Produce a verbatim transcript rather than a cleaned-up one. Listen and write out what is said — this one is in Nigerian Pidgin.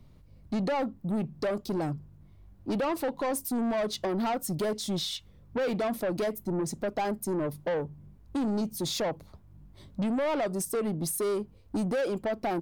the dog greed don kill am. E don focus too much on how to get rich wey e don forget the most important thing of all, im need to chop. The moral of the story be say e dey important